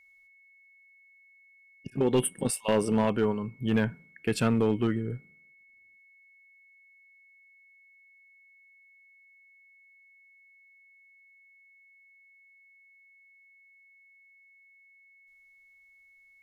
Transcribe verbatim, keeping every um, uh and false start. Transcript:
Bir de oda tutması lazım abi onun yine. Geçen de olduğu gibi.